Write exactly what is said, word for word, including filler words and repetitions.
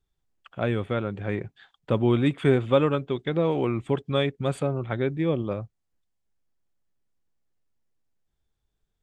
ايوه فعلا دي حقيقة. طب وليك في فالورانت وكده والفورتنايت مثلا والحاجات دي ولا؟